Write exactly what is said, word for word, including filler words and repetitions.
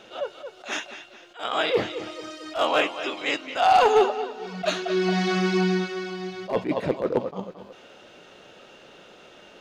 আমায় আমায় তুমি দাও। অপেক্ষা করো,